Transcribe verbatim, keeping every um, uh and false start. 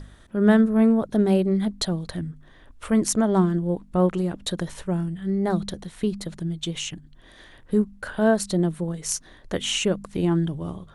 Remembering what the maiden had told him, Prince Milan walked boldly up to the throne and knelt at the feet of the magician, who cursed in a voice that shook the underworld.